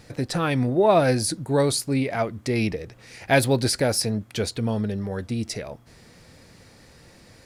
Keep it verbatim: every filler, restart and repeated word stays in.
at the time was grossly outdated, as we'll discuss in just a moment in more detail.